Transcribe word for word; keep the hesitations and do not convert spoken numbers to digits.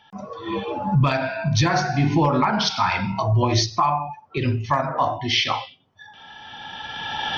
But just before lunchtime, a boy stopped in front of the shop.